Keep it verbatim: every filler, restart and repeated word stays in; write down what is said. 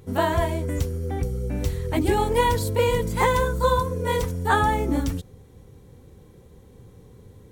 weit. Ein Junge spielt herum mit einem